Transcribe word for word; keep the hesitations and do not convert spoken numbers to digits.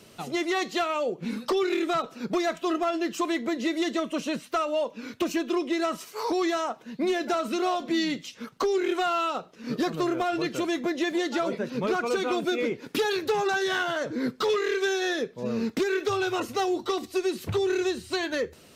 Nie wiedział! Kurwa! Bo jak normalny człowiek będzie wiedział, co się stało, to się drugi raz w chuja nie da zrobić! Kurwa! Jak normalny człowiek będzie wiedział, dlaczego wy... Pierdolę je! Kurwy! Pierdolę was naukowcy, wy skurwysyny!